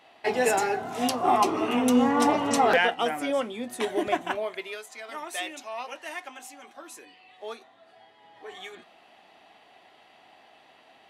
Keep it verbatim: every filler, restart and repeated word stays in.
I just, um, I'll see you on YouTube. We'll make more videos together. No, bed talk. What the heck? I'm gonna see you in person. Oh, wait, you.